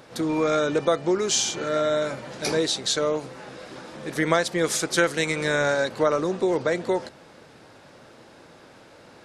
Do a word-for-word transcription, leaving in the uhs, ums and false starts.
To uh, Lebak Bulus, uh, amazing. So it reminds me of uh, traveling in uh, Kuala Lumpur or Bangkok.